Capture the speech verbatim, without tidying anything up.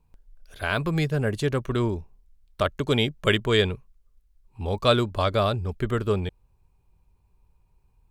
Ramp మీద నడిచేటప్పుడు తట్టుకుని పడిపోయాను. మోకాలు బాగా నొప్పి పెడుతోంది.